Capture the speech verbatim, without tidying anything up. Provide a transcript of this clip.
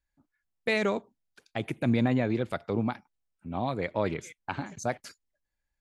Pero hay que también añadir el factor humano, ¿no? De, oye, ajá, exacto.